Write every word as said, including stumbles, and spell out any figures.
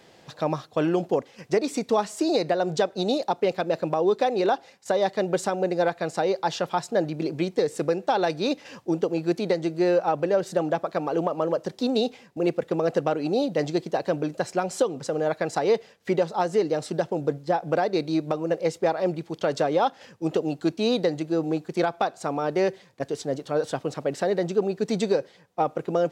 Mahkamah Kuala Lumpur. Jadi situasinya dalam jam ini, apa yang kami akan bawakan ialah saya akan bersama dengan rakan saya Ashraf Hasnan di Bilik Berita sebentar lagi untuk mengikuti, dan juga uh, beliau sedang mendapatkan maklumat-maklumat terkini mengenai perkembangan terbaru ini, dan juga kita akan berlintas langsung bersama dengan rakan saya Firdaus Azil yang sudah pun berada di bangunan S P R M di Putrajaya untuk mengikuti dan juga mengikuti rapat sama ada Datuk Seri Najib Razak sudah pun sampai di sana, dan juga mengikuti juga uh, perkembangan